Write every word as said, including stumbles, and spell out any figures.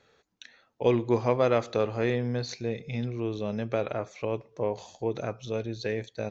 الگوها و رفتارهایی مثل این روزانه بر افراد با خود ابزاری ضعیف در